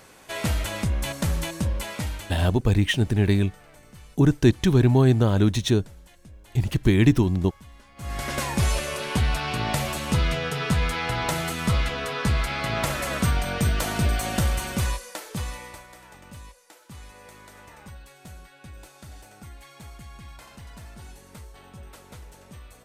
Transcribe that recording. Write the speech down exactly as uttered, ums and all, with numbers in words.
Lab പരീക്ഷണത്തിനിടയിൽ ഒരു തെറ്റു വരുമോ എന്ന് ആലോചിച്ച് എനിക്ക് പേടി തോന്നുന്നു.